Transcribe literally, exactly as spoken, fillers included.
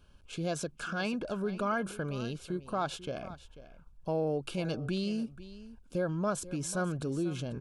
She has a kind of regard for me through Crossjay. Oh, can it be? There must be some delusion.